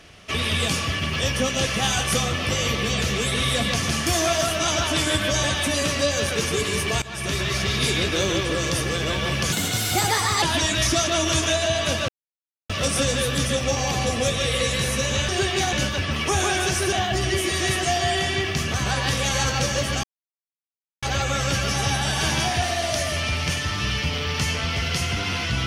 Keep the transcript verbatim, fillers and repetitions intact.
Into the gods on David, who has not to reflect in this between his mind station, no trust will. Magic shuttle within, as if we can walk away and say together, where is the steady name? I got this never